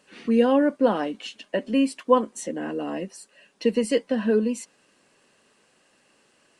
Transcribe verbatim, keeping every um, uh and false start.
We are obliged, at least once in our lives, to visit the holy